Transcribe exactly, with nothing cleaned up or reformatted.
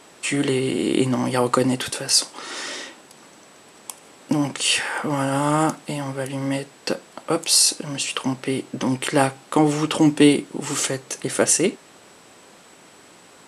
et, et non, il reconnaît de toute façon. Donc voilà, et on va lui mettre, hop, je me suis trompé. Donc là, quand vous vous trompez, vous faites effacer.